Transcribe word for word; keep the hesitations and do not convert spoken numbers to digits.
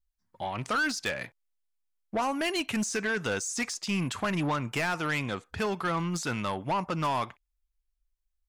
on Thursday. While many consider the sixteen twenty-one gathering of pilgrims in the Wampanoag